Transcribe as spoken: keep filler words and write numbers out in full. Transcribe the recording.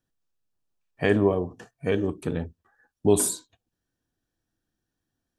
حلو أوي، حلو الكلام. بص،